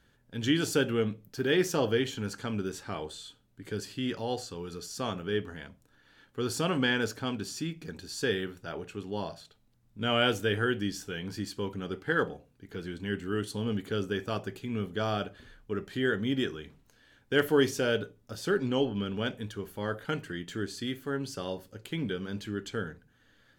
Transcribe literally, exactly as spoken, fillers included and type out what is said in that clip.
And Jesus said to him, "Today salvation has come to this house, because he also is a son of Abraham. For the Son of Man has come to seek and to save that which was lost." Now as they heard these things, he spoke another parable, because he was near Jerusalem, and because they thought the kingdom of God would appear immediately. Therefore he said, "A certain nobleman went into a far country to receive for himself a kingdom and to return.